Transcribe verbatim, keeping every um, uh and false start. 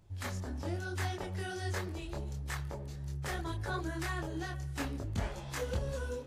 Just a little baby girl isn't me. Am I coming out of left field? Ooh.